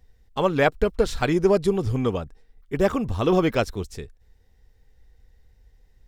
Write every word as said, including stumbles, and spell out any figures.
আমার ল্যাপটপটা সারিয়ে দেওয়ার জন্য ধন্যবাদ। এটা এখন ভালোভাবে কাজ করছে।